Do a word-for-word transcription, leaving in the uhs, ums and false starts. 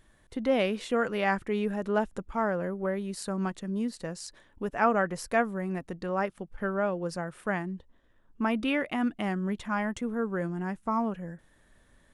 Today, shortly after you had left the parlor where you so much amused us, without our discovering that the delightful Perrault was our friend, my dear M M retired to her room, and I followed her.